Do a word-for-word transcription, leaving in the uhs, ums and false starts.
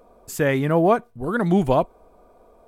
say, you know what, we're going to move up.